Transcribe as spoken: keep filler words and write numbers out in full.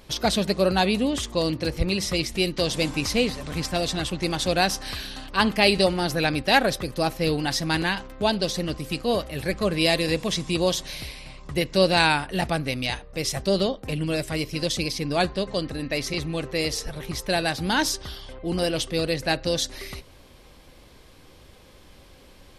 Los casos de coronavirus, con trece mil seiscientos veintiséis registrados en las últimas horas, han caído más de la mitad respecto a hace una semana, cuando se notificó el récord diario de positivos de toda la pandemia. Pese a todo, el número de fallecidos sigue siendo alto, con treinta y seis muertes registradas más, uno de los peores datos